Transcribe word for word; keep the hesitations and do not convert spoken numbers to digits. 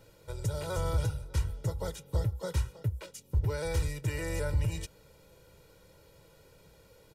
Where you day, I need you.